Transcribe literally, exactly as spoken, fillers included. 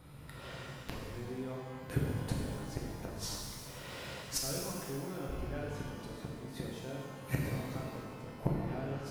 Sabemos que uno de los pilares de nuestro servicio ayer es trabajar con nuestras comunidades